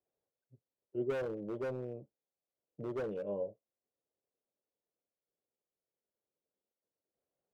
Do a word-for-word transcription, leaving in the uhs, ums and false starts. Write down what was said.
물건, 물건, 물건이요. 어.